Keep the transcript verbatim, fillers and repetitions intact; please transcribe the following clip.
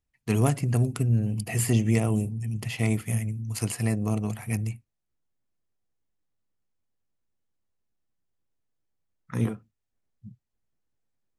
دلوقتي انت ممكن متحسش بيه أوي، انت شايف يعني مسلسلات برضه والحاجات دي. ايوه.